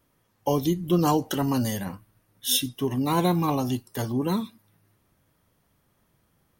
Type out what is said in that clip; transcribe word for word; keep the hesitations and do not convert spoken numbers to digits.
O dit d'una altra manera, si tornàrem a la dictadura...